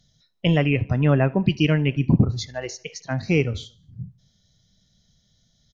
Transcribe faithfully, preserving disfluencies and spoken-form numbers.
En la liga española compitieron equipos profesionales extranjeros.